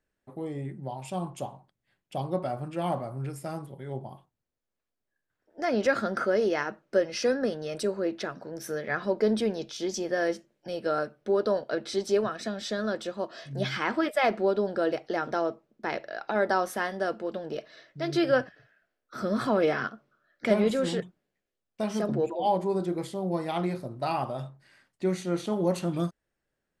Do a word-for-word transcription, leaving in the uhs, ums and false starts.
会往上涨，涨个百分之二、百分之三左右吧。那你这很可以呀，本身每年就会涨工资，然后根据你职级的那个波动，呃，职级往上升了之后，你嗯还会再波动个两两到百二到三的波动点，但这个嗯，很好呀，感但是觉就是但是怎么说，香饽饽。澳洲的这个生活压力很大的，就是生活成本。